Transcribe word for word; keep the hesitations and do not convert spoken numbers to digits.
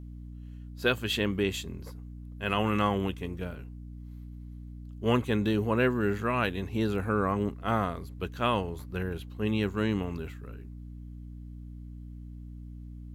selfish ambitions, and on and on we can go. One can do whatever is right in his or her own eyes because there is plenty of room on this road.